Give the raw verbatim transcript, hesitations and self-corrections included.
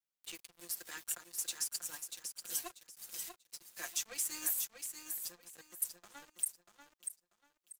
You can use the back side of the chest as I suggest as well. You've got choices, choices, choices.